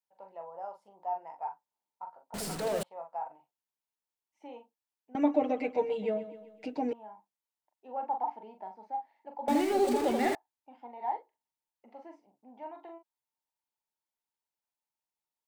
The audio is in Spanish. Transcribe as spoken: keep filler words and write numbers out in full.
elaborados sin carne acá. Acá casi todo lleva carne. Sí. No me acuerdo qué comí yo. ¿Qué comí? Igual papas fritas, o sea, lo como a mí me gusta comer en general. Entonces, yo no tengo